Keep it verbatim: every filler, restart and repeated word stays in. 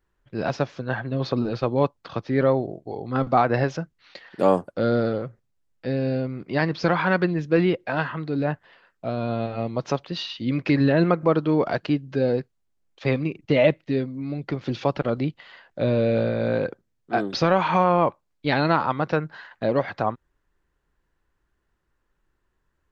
للأسف إن احنا بنوصل لإصابات خطيرة و- وما بعد هذا. اه. آه، آم، يعني بصراحة أنا بالنسبة لي أنا الحمد لله آه، ما اتصبتش. يمكن لعلمك برضو أكيد آه، فاهمني تعبت ممكن في الفترة دي. آه، امم. بصراحة يعني أنا عامة رحت